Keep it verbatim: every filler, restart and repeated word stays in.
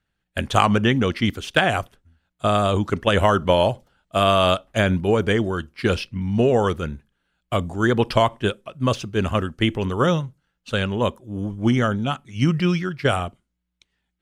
and Tom Menigno, chief of staff, uh, who can play hardball. Uh, and, boy, they were just more than agreeable. Talked to, must have been one hundred people in the room saying, look, we are not – you do your job.